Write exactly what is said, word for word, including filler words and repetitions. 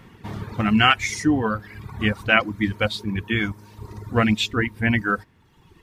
but I'm not sure if that would be the best thing to do, running straight vinegar